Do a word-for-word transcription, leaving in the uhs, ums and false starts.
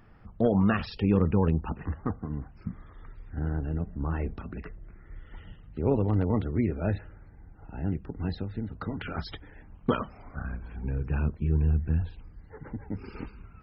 or mass to your adoring public. ah, they're not my public. You're the one they want to read about. I only put myself in for contrast. Well, I've no doubt you know best.